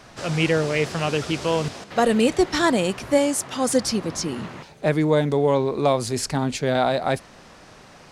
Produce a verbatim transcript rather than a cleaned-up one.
a meter away from other people. But amid the panic, there's positivity. Everywhere in the world loves this country. I, I